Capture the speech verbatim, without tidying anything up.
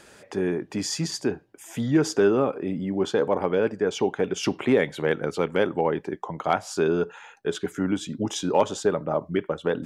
De sidste fire steder i U S A, hvor der har været de der såkaldte suppleringsvalg, altså et valg, hvor et kongressæde skal fyldes i utide, også selvom der er midtvejsvalg